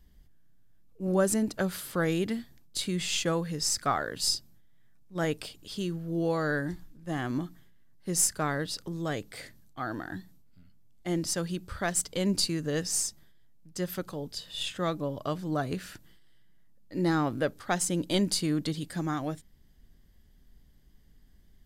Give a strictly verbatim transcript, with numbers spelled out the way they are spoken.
wasn't afraid to show his scars. Like, he wore them, his scars, like armor. And so he pressed into this difficult struggle of life. Now, the pressing into, did he come out with